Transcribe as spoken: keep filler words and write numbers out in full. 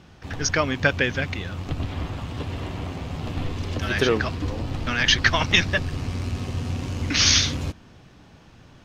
Just call me Pepe Vecchio. Don't actually call, don't actually call me that.